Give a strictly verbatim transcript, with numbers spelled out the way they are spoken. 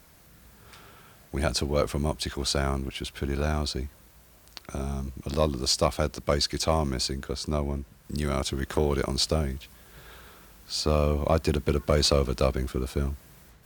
We had to work from optical sound, which was pretty lousy. Um, a lot of the stuff had the bass guitar missing because no one knew how to record it on stage. So I did a bit of bass overdubbing for the film.